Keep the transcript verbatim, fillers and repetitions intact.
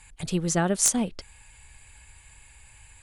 and he was out of sight.